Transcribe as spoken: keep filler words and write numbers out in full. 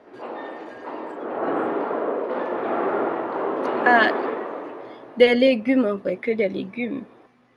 Ah, des légumes en vrai, que des légumes.